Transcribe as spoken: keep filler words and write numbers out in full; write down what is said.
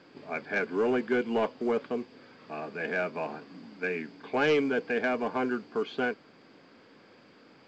I've had really good luck with them. Uh, they have a, they claim that they have a hundred percent